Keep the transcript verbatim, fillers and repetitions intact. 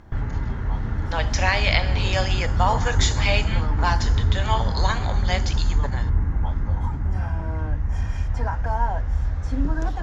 Nei trije en in heal jier bouwurksumheden waard de tunnel lang om let iepene.